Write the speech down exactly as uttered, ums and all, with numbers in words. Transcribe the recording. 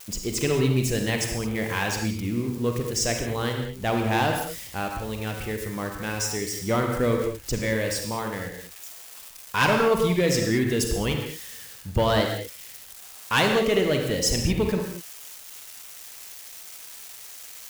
It's going to lead me to the next point here as we do look at the second line that we have. Uh, pulling up here from Mark Masters, Järnkrok, Tavares, Marner. I don't know if you guys agree with this point, but I look at it like this, and people can...